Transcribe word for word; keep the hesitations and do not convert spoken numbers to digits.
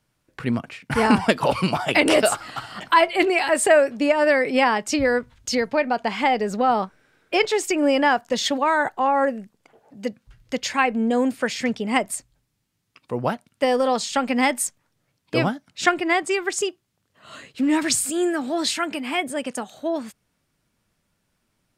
Pretty much. Yeah. I'm like, oh my and God. It's, I, and the, so the other, yeah, to your to your point about the head as well. Interestingly enough, the Shuar are the the tribe known for shrinking heads. For what? The little shrunken heads. The you what? Shrunken heads. You ever see? You've never seen the whole shrunken heads? Like it's a whole.